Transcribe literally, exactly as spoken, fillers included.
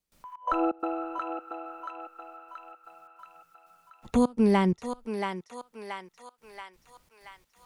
Burgenland, Burgenland, Burgenland, Burgenland, Burgenland.